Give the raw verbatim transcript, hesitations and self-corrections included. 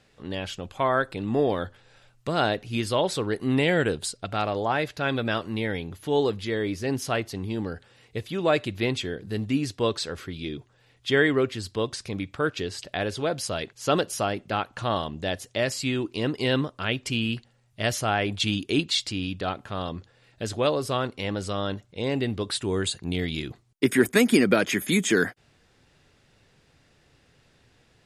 National Park, and more. But he has also written narratives about a lifetime of mountaineering full of Jerry's insights and humor. If you like adventure, then these books are for you. Jerry Roach's books can be purchased at his website, summit site dot com. That's S U M M I T S I G H T dot com, as well as on Amazon and in bookstores near you. If you're thinking about your future,